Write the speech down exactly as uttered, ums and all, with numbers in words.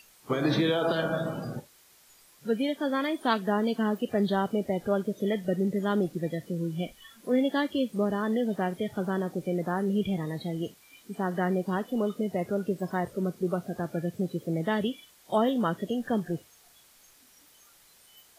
Manage किया जाता है। वजीर खजाना इसाक डार ने कहा कि पंजाब में पेट्रोल की किल्लत बदइंतजामी की वजह से हुई है। उन्होंने कहा कि इस बहरान में वजारत खजाना को जिम्मेदार नहीं ठहराना चाहिए। इसाक डार ने कहा कि मुल्क में पेट्रोल के ज़खायर को मतलूबा सतह पर रखने की जिम्मेदारी ऑयल मार्केटिंग कंपनी